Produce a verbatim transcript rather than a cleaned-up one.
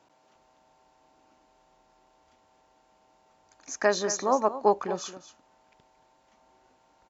скажи слово коклюш